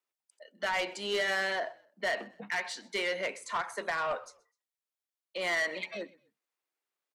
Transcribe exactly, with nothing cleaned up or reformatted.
the idea that actually David Hicks talks about in his